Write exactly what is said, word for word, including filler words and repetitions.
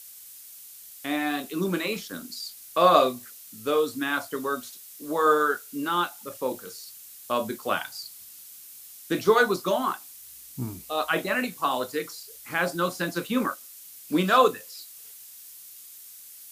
and illuminations of those masterworks were not the focus of the class. The joy was gone. Hmm. Uh, identity politics has no sense of humor. We know this.